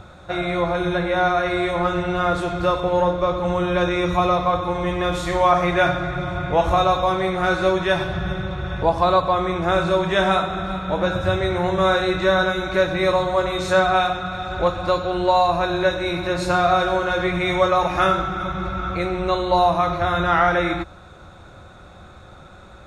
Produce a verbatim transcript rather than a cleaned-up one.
أيها يا أيها الناس اتقوا ربكم الذي خلقكم من نفس واحدة وخلق منها زوجها وخلق منها زوجها وبث منهما رجالا كثيرا ونساء واتقوا الله الذي تساءلون به والأرحام إن الله كان عليكم